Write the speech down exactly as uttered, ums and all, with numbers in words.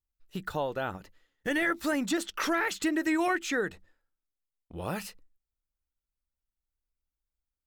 He called out, "An airplane just crashed into the orchard!" "What?"